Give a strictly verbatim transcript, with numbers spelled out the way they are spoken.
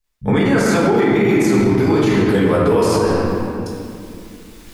У меня с собой имеется бутылочка кальвадоса.